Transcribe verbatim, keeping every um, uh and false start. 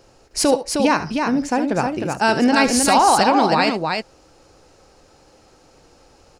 So, so yeah, yeah, I'm excited, I'm excited about these. About um, and then um, I and saw, then I, saw, I don't know why, I don't know why